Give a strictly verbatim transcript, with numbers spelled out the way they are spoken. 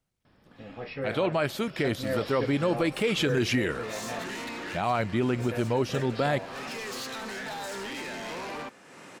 I told my suitcases that there'll be no vacation this year. Now I'm dealing with emotional baggage.